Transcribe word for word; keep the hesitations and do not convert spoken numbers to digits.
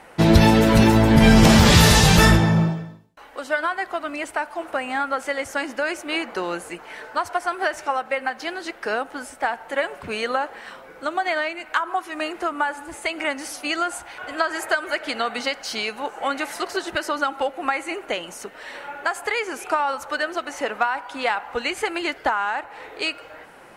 O Jornal da Economia está acompanhando as eleições de dois mil e doze. Nós passamos pela Escola Bernardino de Campos, está tranquila. No Moneyline há movimento, mas sem grandes filas. Nós estamos aqui no Objetivo, onde o fluxo de pessoas é um pouco mais intenso. Nas três escolas, podemos observar que há polícia militar e